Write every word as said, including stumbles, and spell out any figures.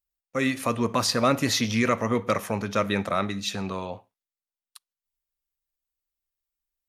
Poi fa due passi avanti e si gira proprio per fronteggiarvi entrambi dicendo